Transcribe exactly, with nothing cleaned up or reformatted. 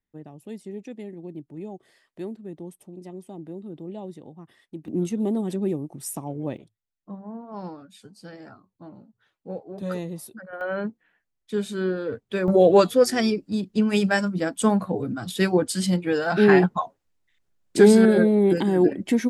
味道。所以其实这边如果你不用不用特别多葱姜蒜，不用特别多料酒的话，你不你去焖的话就会有一股骚味。哦，是这样，嗯，我我可对，是可能就是对我我做菜一一因为一般都比较重口味嘛，所以我之前觉得还嗯好，就是嗯，哎，我对对对，就是